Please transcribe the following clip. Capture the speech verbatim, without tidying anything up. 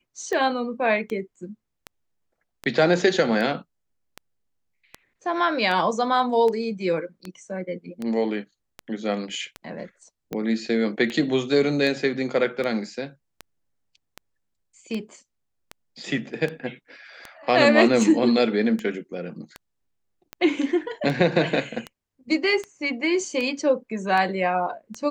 Şu an onu fark ettim. Bir tane seç ama ya. Tamam ya, o zaman Wall-E diyorum ilk söylediğim. Wall-E. Güzelmiş. Evet. Wall-E'yi seviyorum. Peki Buz Devri'nde en sevdiğin karakter hangisi? Sid. Sid. Hanım Evet. hanım onlar benim çocuklarım. Bir de Sid'in şeyi çok güzel ya. Çok